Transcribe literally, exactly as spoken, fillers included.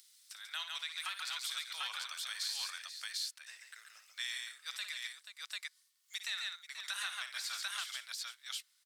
Ne on kuitenkin aika semmoisia tuoreita pestejä. Kyllä. Niin jotenkin, jotenkin, miten niin tähän mennessä, tähän mennessä, jos